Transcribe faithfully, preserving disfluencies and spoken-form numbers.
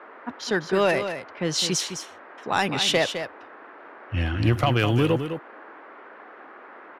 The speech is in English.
Apps are good because she's she's flying a ship. Yeah, you're probably a little